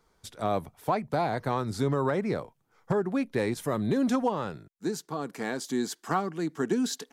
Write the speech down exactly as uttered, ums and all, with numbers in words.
Of Fight Back on Zoomer Radio. Heard weekdays from noon to one. This podcast is proudly produced